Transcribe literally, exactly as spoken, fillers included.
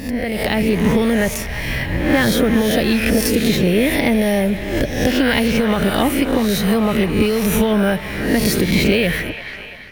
ben ik eigenlijk begonnen met ja, een soort mozaïek met stukjes leer. En uh, dat, dat ging me eigenlijk heel makkelijk af. Ik kon dus heel makkelijk beelden vormen met de stukjes leer.